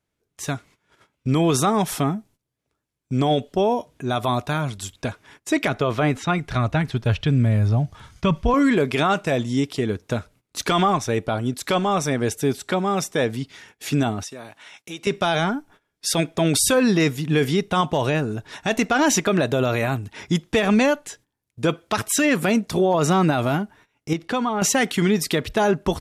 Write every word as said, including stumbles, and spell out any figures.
temps. Nos enfants n'ont pas l'avantage du temps. Tu sais, quand tu as vingt-cinq trente ans que tu veux t'acheter une maison, tu n'as pas eu le grand allié qui est le temps. Tu commences à épargner, tu commences à investir, tu commences ta vie financière. Et tes parents sont ton seul levier, levier temporel. Hein, tes parents, c'est comme la DeLorean. Ils te permettent de partir vingt-trois ans en avant et de commencer à accumuler du capital pour